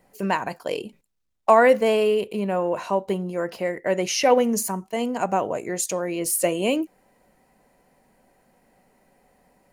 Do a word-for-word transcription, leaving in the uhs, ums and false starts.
thematically? Are they, you know, helping your character? Are they showing something about what your story is saying?